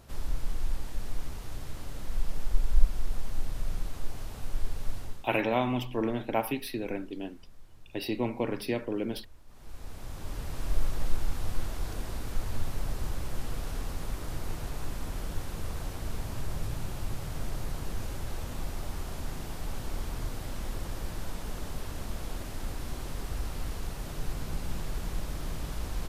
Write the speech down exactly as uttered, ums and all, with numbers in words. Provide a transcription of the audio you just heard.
Arreglava molts problemes gràfics i de rendiment, així com corregia problemes